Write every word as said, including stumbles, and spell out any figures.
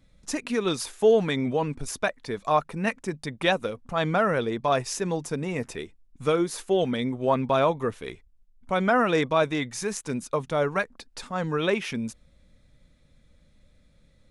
Particulars forming one perspective are connected together primarily by simultaneity, those forming one biography, primarily by the existence of direct time relations